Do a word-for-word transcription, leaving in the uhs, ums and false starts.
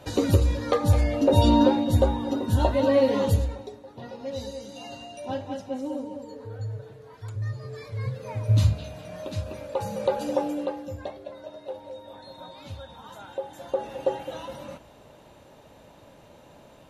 और कुछ कहूँ